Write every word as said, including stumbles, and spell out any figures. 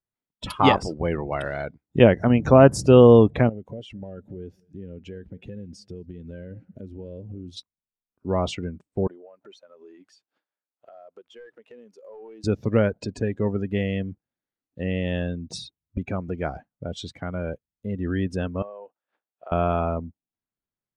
top yes. waiver wire ad. Yeah, I mean, Clyde's still kind of a question mark with, you know, Jerick McKinnon still being there as well, who's rostered in forty-one percent of leagues. Uh, but Jerick McKinnon's always a threat to take over the game and become the guy. That's just kind of Andy Reid's M O. Um,